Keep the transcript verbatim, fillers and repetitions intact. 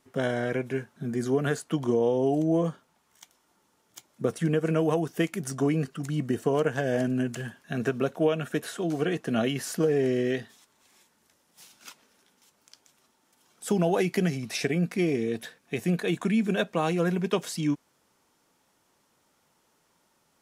bird, and this one has to go. But you never know how thick it's going to be beforehand, and the black one fits over it nicely. So now I can heat shrink it. I think I could even apply a little bit of sew.